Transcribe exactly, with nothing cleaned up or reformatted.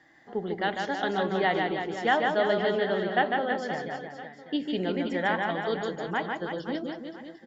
publicar-se en el Diari Oficial de la Generalitat Valenciana i finalitzarà el dotze de maig de dos mil